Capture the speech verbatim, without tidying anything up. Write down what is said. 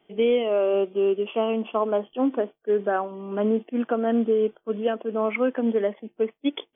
euh, de, de faire une formation parce que bah, on manipule quand même des produits un peu dangereux comme de l'acide caustique.